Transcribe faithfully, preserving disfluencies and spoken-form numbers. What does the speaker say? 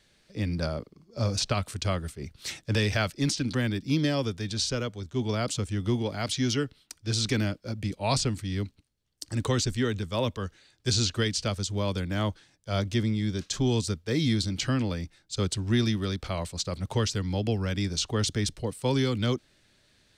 in uh, uh, stock photography. And they have instant branded email that they just set up with Google Apps. So if you're a Google Apps user, this is going to be awesome for you. And of course, if you're a developer, this is great stuff as well. They're now uh, giving you the tools that they use internally. So it's really, really powerful stuff. And of course, they're mobile ready. The Squarespace Portfolio Note